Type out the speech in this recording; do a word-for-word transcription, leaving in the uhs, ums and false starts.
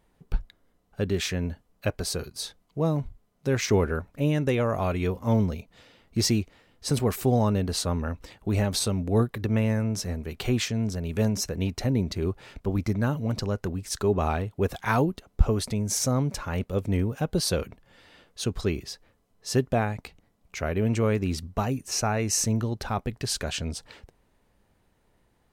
edition episodes. Well, they're shorter, and they are audio only. You see, since we're full on into summer, we have some work demands and vacations and events that need tending to, but we did not want to let the weeks go by without posting some type of new episode. So please, sit back, try to enjoy these bite-sized single-topic discussions